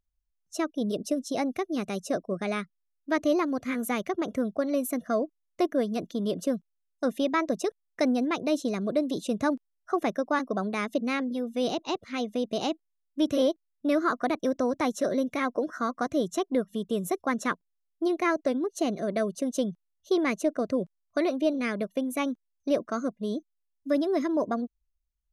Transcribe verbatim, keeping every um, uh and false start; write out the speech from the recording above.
trao kỷ niệm chương tri ân các nhà tài trợ của gala. Và thế là một hàng dài các mạnh thường quân lên sân khấu, tươi cười nhận kỷ niệm chương. Ở phía ban tổ chức, cần nhấn mạnh đây chỉ là một đơn vị truyền thông, không phải cơ quan của bóng đá Việt Nam như vê ép ép hay vê pê ép. Vì thế, nếu họ có đặt yếu tố tài trợ lên cao cũng khó có thể trách được vì tiền rất quan trọng. Nhưng cao tới mức chèn ở đầu chương trình, khi mà chưa cầu thủ, huấn luyện viên nào được vinh danh, liệu có hợp lý? Với những người hâm mộ bóng